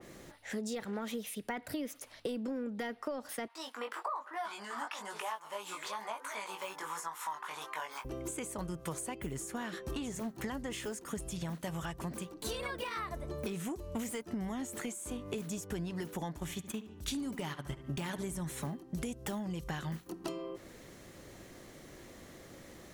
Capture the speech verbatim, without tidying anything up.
Je veux dire, manger, c'est pas triste. Et bon, d'accord, ça pique, mais pourquoi on pleure? Les nounous qui nous gardent veillent au bien-être et à l'éveil de vos enfants après l'école. C'est sans doute pour ça que le soir, ils ont plein de choses croustillantes à vous raconter. Qui nous garde? Et vous, vous êtes moins stressés et disponibles pour en profiter. Qui nous garde? Garde les enfants, détend les parents.